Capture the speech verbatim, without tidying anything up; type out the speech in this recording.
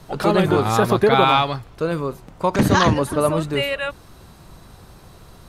Eu tô calma, nervoso. Você é solteiro ou não? Calma. Tô nervoso. Qual que é seu nome, moço? Pelo amor de Deus.